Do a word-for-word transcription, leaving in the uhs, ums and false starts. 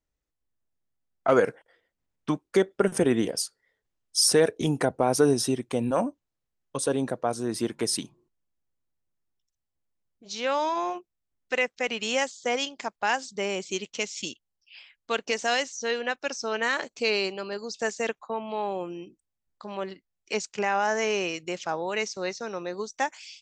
A ver, ¿tú qué preferirías? ¿Ser incapaz de decir que no o ser incapaz de decir que sí? Yo preferiría ser incapaz de decir que sí, porque, ¿sabes? Soy una persona que no me gusta ser como, mm, como el- esclava de, de favores o eso, no me gusta.